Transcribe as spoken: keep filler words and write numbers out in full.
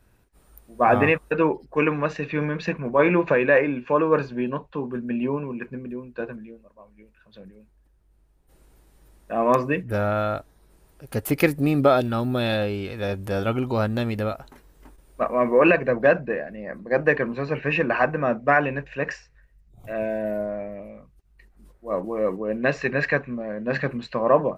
وبعدين اه. ابتدوا كل ممثل فيهم يمسك موبايله فيلاقي الفولورز بينطوا بالمليون والاتنين مليون تلاتة مليون أربعة مليون خمسة مليون. فاهم قصدي؟ ده كانت فكرة مين بقى ان هم ي... ده, ده الراجل جهنمي ده بقى؟ ما ما بقول لك ده بجد، يعني بجد كان مسلسل فاشل لحد ما اتباع لنتفليكس. آه و و والناس الناس كانت الناس كانت مستغربة.